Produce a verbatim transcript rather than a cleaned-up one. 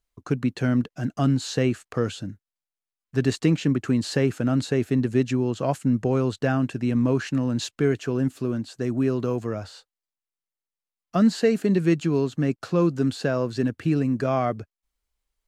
who could be termed an unsafe person. The distinction between safe and unsafe individuals often boils down to the emotional and spiritual influence they wield over us. Unsafe individuals may clothe themselves in appealing garb,